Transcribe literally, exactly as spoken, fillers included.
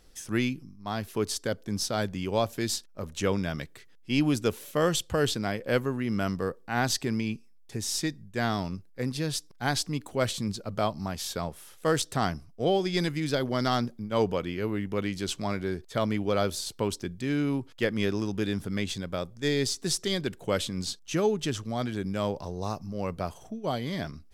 Three, my foot stepped inside the office of Joe Nemec. He was the first person I ever remember asking me to sit down and just ask me questions about myself. First time. All the interviews I went on, nobody. Everybody just wanted to tell me what I was supposed to do, get me a little bit of information about this, the standard questions. Joe just wanted to know a lot more about who I am.